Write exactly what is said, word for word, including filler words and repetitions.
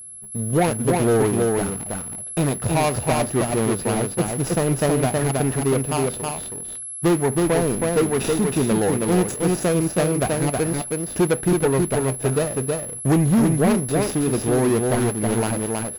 want the glory of God, and it caused God to appear in his life. It's the same thing that happened to the apostles. They were praying, they were seeking the Lord, and it's the same thing that happens to the people of God today. When you want to see the glory of God in your life,